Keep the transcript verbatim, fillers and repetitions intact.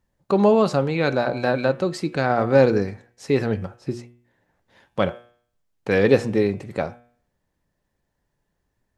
Como vos, amiga, la, la, la tóxica verde. Sí, esa misma. Sí, sí. Bueno, te deberías sentir identificada.